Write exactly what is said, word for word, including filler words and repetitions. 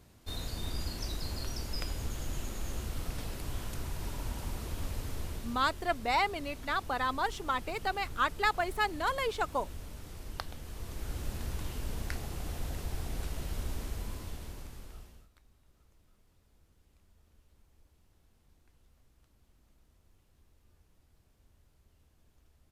માત્ર બે મિનિટના પરામર્શ માટે તમે આટલા પૈસા ન લઈ શકો!